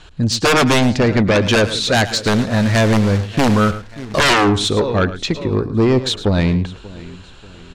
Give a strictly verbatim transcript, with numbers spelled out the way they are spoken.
instead of being taken by Jeff Saxton and having the humor oh so articulately explained.